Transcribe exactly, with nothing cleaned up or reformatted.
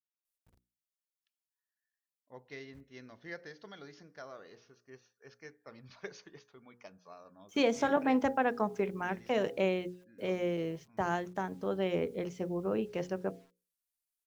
Ok, entiendo. Fíjate, esto me lo dicen cada vez. Es que, es, es que también por eso ya estoy muy cansado, ¿no? O Sí, sea, es siempre solamente para me confirmar que, dicen eh, lo eh, mismo. está Ujú. al tanto del seguro y qué es lo que